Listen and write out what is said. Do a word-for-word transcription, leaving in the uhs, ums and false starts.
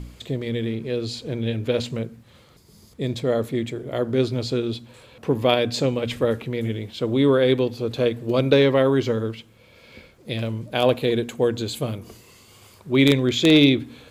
community is an investment into our future. Our businesses provide so much for our community. So we were able to take one day of our reserves and allocate it towards this fund. We didn't receive